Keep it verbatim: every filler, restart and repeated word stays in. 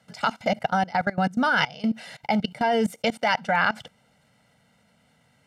topic on everyone's mind. And because if that draft